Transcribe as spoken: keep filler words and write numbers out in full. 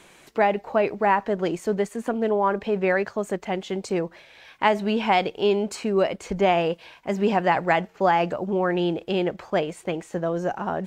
spread quite rapidly. So this is something to want to pay very close attention to as we head into today, as we have that red flag warning in place, thanks to those uh,